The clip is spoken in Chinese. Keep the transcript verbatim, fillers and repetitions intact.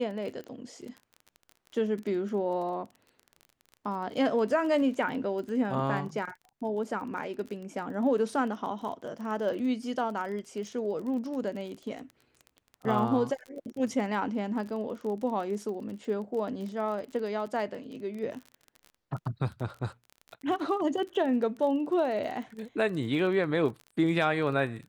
电类的东西，就是比如说啊，因、呃、我这样跟你讲一个，我之前搬家，啊、然后我想买一个冰箱，然后我就算的好好的，它的预计到达日期是我入住的那一天，然后在入住前两天，他跟我说不好意思，我们缺货，你是要这个要再等一个月。然后我就整个崩溃哎！那你一个月没有冰箱用，那你